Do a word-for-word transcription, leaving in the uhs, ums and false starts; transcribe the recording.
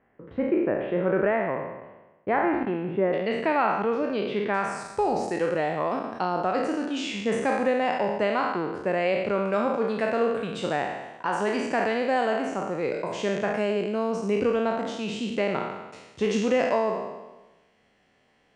Třetice všeho dobrého. Já věřím, že dneska vás rozhodně čeká spousty dobrého. A bavit se totiž dneska budeme o tématu, které je pro mnoho podnikatelů klíčové a z hlediska daňové legislativy ovšem také jedno z nejproblematičtějších témat. Řeč bude o